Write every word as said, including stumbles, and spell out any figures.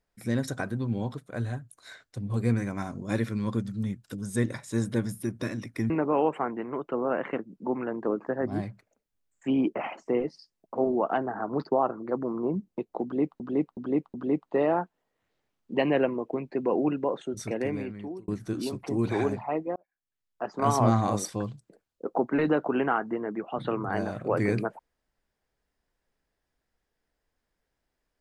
تلاقي نفسك عديت بالمواقف قالها. طب ما هو جامد يا جماعه وعارف المواقف دي منين، طب ازاي الاحساس ده بالذات ده قال الكلمه. انا بقى اقف عند النقطة بقى، اخر جملة انت قلتها دي. معاك. في احساس هو انا هموت واعرف جابه منين، الكوبليه كوبليه كوبليه كوبليه بتاع ده. انا لما كنت بقول بقصد قصد كلامي كلامي طول، تقول تقصد يمكن تقول تقول حاجه حاجة اسمعها اسمعها اطفال. اصفال. الكوبليه ده كلنا عدينا بيه وحصل معانا ده في وقت ما. بجد